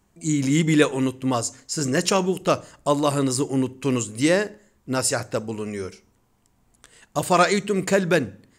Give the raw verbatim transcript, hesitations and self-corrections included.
iyiliği bile unutmaz. Siz ne çabuk da Allah'ınızı unuttunuz diye nasihatte bulunuyor. Afara'aytum kelben